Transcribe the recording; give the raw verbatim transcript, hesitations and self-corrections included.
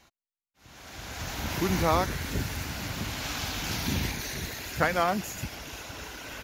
Guten Tag. Keine Angst.